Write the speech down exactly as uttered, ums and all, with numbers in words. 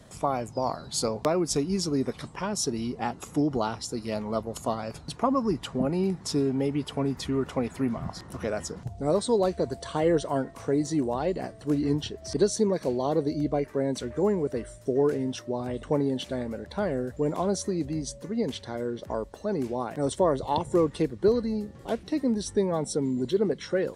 five bar. So I would say easily the capacity at full blast, again level five, is probably twenty to maybe twenty-two or twenty-three miles. Okay, that's it. Now I also like that the tires aren't crazy wide at three inches. It does seem like a lot of the e-bike brands are going with a four inch wide, twenty inch diameter tire, when honestly these three inch tires are plenty wide. Now as far as off-road capability, I've taken this thing on some legitimate trails.